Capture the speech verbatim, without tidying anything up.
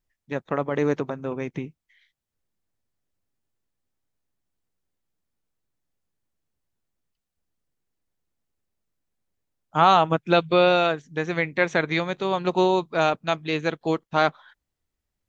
जब थोड़ा बड़े हुए तो बंद हो गई थी। हाँ मतलब अ, जैसे विंटर सर्दियों में तो हम लोग को अ, अपना ब्लेजर कोट था,